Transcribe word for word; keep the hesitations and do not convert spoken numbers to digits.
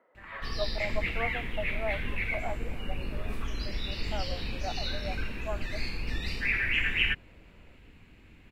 bagomba kuba batabibaye kuko ari umukuru w'igihugu ntababwira abo yakugonze